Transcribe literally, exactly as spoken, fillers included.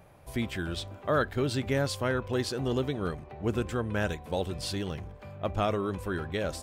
Features are a cozy gas fireplace in the living room with a dramatic vaulted ceiling, a powder room for your guests,